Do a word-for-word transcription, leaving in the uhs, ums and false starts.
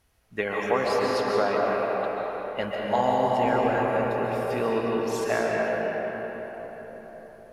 Their horses cried out, and all their wagons were filled with sand.